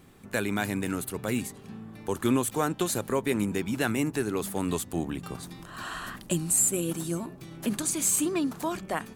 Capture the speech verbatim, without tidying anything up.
a la imagen de nuestro país, porque unos cuantos se apropian indebidamente de los fondos públicos. ¿En serio? Entonces sí me importa.